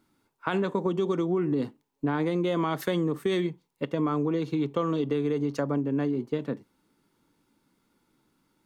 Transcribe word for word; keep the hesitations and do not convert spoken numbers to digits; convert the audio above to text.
hande koko jogori wulde nange nge ma feñ no feewi ete ma nguleyki tolno e degré ji caɓande nayi e jeetati